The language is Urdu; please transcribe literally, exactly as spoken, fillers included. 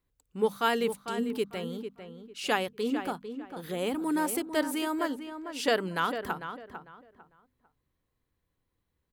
مخالف ٹیم کے تئیں شائقین کا غیر مناسب طرز عمل شرمناک تھا۔